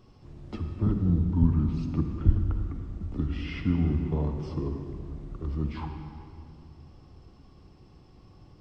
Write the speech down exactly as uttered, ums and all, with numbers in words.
Tibetan Buddhists depict the Shiva Vatsa as a